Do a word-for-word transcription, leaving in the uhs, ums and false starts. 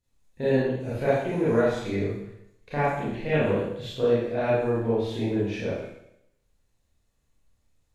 In effecting the rescue, Captain Hamlet displayed admirable seamanship.